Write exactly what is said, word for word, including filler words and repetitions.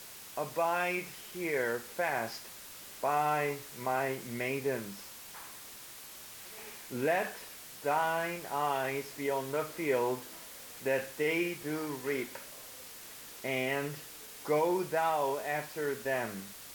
Abide here fast by my maidens. Let thine eyes be on the field that they do reap, and go thou after them.